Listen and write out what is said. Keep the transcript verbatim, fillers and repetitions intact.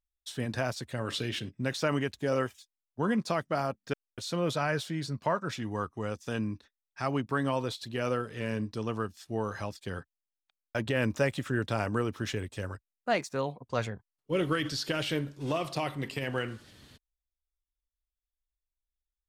It's a fantastic conversation. Next time we get together, we're going to talk about uh, some of those I S Vs and partners you work with and how we bring all this together and deliver it for healthcare. Again, thank you for your time. Really appreciate it, Cameron. Thanks, Bill. A pleasure. What a great discussion. Love talking to Cameron.